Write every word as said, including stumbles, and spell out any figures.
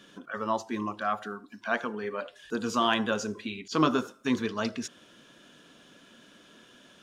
everything else being looked after impeccably, but the design does impede some of the th- things we'd like to see.